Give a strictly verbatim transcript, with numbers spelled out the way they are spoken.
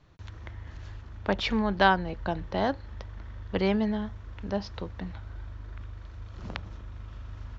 почему данный контент временно доступен